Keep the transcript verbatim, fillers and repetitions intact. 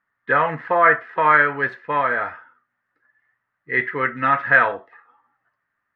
Don't fight fire with fire. It would not help.